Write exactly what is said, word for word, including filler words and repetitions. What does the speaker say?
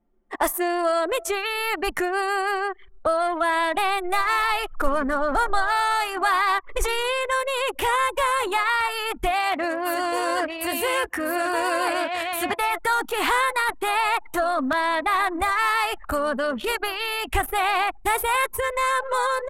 明日を導く終われないこの想いは虹色に輝いてる続くすべて解き放って止まらないこの響かせ大切なもの